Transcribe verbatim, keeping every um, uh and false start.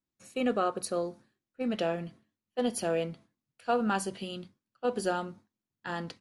phenobarbital, primidone, phenytoin, carbamazepine, clobazam, and